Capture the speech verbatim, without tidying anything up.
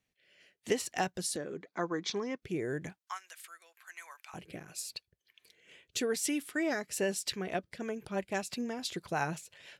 This episode originally appeared on the Frugalpreneur podcast. To receive free access to my upcoming podcasting masterclass,